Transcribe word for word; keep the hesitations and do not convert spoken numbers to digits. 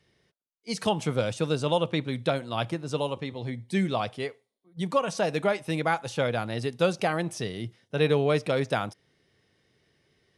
It's controversial. There's a lot of people who don't like it. There's a lot of people who do like it. You've got to say, the great thing about the showdown is it does guarantee that it always goes down.